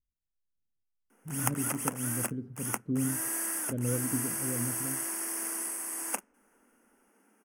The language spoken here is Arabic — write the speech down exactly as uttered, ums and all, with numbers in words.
هاري بوتر and the Philosopher's Stone ده اللي هو الجزء الأول مثلا.